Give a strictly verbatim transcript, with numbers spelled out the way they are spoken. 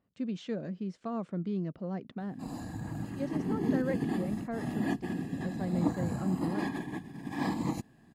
To be sure, he's far from being a polite man, yet is not directly and characteristically, as I may say, unpolite.